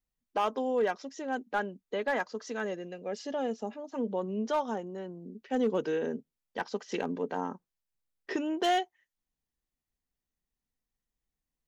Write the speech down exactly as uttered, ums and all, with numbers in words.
나도 약속 시간, 난 내가 약속 시간에 늦는 걸 싫어해서 항상 먼저 가 있는 편이거든. 약속 시간보다. 근데